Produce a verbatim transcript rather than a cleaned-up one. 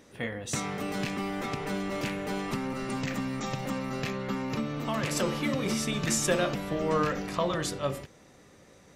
Paris. Alright, so here we see the setup for Colors of